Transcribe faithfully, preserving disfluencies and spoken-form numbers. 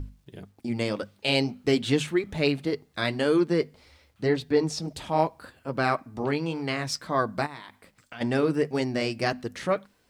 Yeah. You nailed it. And they just repaved it. I know that there's been some talk about bringing NASCAR back. I know that when they got the truck